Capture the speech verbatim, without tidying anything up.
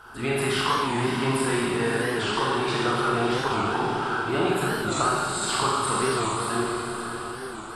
Więcej szkody, więcej e, szkody niesie dla zdrowia niż pożytku. Ja nie chcę szkody sobie,